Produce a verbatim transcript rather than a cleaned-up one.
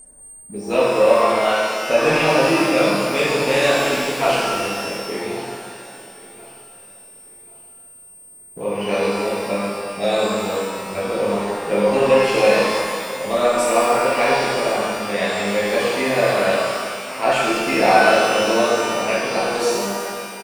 بالظبط اه. انا تلاتين حلقه دي فاهم مية في المية في في حشو في الفيلم. هو مش عارف هو فاهم. اه بالظبط. لما لما اكون ضغط شويه اصلا. وانا بصراحه بحب الحاجات اللي بتبقى يعني ما يبقاش فيها حشو كتير على قد ما هو الحاجات بتاع القصه.